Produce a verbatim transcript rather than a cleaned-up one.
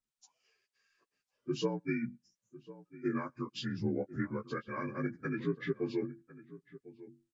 Besaki, inaccuracies were what people are taking, and, and, and it just trickles up, and it just trickles up.